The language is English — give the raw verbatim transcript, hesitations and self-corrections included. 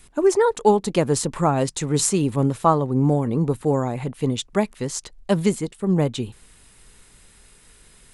I was not altogether surprised to receive on the following morning, before I had finished breakfast, a visit from Reggie.